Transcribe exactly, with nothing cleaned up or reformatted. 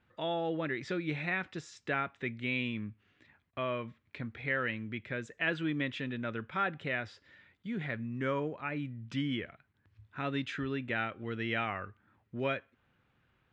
all wondering. So you have to stop the game of comparing, because as we mentioned in other podcasts, you have no idea how they truly got where they are, what